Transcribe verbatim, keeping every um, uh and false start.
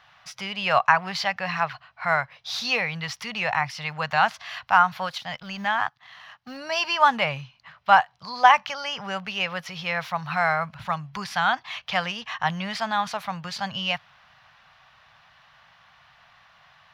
studio. I wish I could have her here in the studio actually with us, but unfortunately not. Maybe one day. But luckily, we'll be able to hear from her from Busan. Kelly, a news announcer from Busan E F